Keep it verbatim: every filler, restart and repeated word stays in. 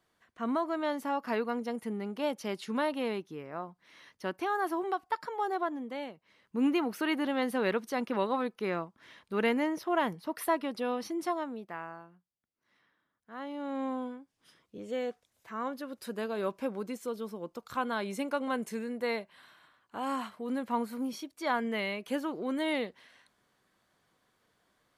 밥 먹으면서 가요광장 듣는 게 제 주말 계획이에요. 저 태어나서 혼밥 딱 한 번 해봤는데 뭉디 목소리 들으면서 외롭지 않게 먹어볼게요. 노래는 소란, 속삭여줘 신청합니다. 아유, 이제 다음 주부터 내가 옆에 못 있어줘서 어떡하나 이 생각만 드는데 아, 오늘 방송이 쉽지 않네. 계속 오늘